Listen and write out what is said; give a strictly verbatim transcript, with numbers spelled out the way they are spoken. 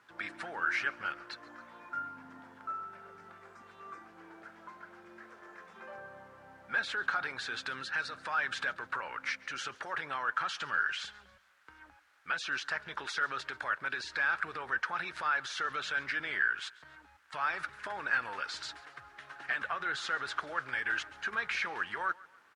before shipment. Messer Cutting Systems has a five-step approach to supporting our customers. Messer's technical service department is staffed with over twenty-five service engineers, five phone analysts, and other service coordinators to make sure your